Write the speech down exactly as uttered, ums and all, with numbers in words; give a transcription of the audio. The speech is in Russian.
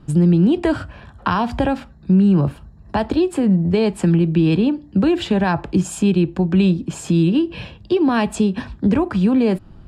знаменитых авторов мимов. Патриций Децим Либерий, бывший раб из Сирии Публий Сирий и Матий, друг Юлия